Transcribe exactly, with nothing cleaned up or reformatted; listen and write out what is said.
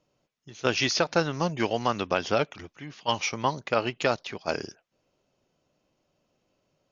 Il s'agit certainement du roman de Balzac le plus franchement caricatural.